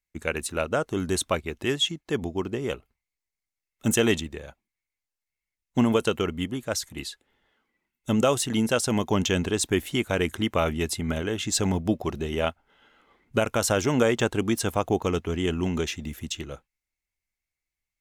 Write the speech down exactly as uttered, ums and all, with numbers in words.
pe care ți l-a dat, îl despachetezi și te bucuri de el. Înțelegi ideea? Un învățător biblic a scris: îmi dau silința să mă concentrez pe fiecare clipă a vieții mele și să mă bucur de ea, dar ca să ajung aici a trebuit să fac o călătorie lungă și dificilă.